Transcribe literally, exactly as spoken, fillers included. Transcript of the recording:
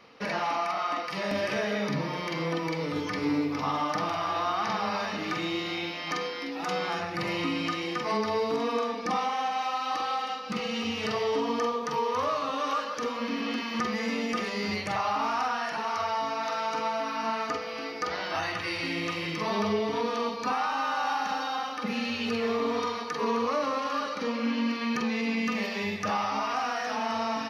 तुमने गाया